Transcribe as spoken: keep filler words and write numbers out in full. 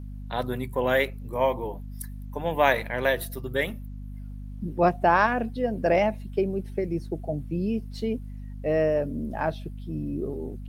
a do Nikolai Gogol. Como vai, Arlete? Tudo bem? Boa tarde, André. Fiquei muito feliz com o convite. É, acho que o